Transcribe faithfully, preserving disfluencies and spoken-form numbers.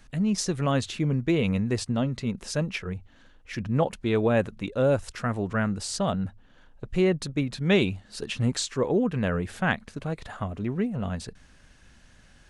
Any civilized human being in this nineteenth century should not be aware that the Earth travelled round the Sun appeared to be to me such an extraordinary fact that I could hardly realise it.